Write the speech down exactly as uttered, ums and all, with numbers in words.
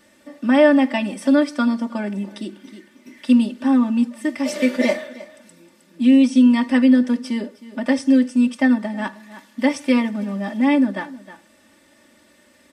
真夜中にその人のところに行き、君、パンを三つ貸してくれ。友人が旅の途中、私のうちに来たのだが、出してやるものがないのだ。